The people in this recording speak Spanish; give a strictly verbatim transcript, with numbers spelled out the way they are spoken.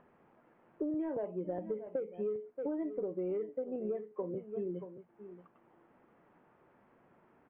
Una variedad de especies pueden proveer semillas comestibles.